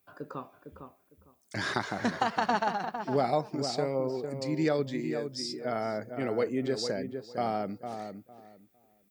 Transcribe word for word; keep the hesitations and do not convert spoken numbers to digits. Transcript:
I could call. I could call. well, well, so, so D D L G, D D L G is, uh, you know, what you just said. Um, um,